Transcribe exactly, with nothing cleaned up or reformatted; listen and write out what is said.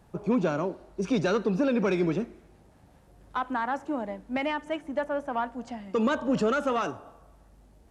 क्यों जा रहा हूँ इसकी इजाजत तुमसे लेनी पड़ेगी मुझे। आप नाराज क्यों हो रहे हैं? मैंने आपसे एक सीधा साधा सवाल पूछा है। तो मत पूछो ना सवाल।